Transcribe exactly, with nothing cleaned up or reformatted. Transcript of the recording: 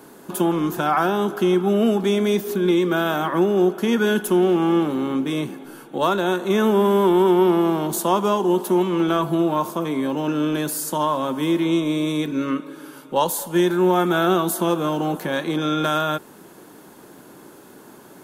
فعاقبوا بمثل ما عوقبتم به ولئن صبرتم لهو خير للصابرين واصبر وما صبرك إلا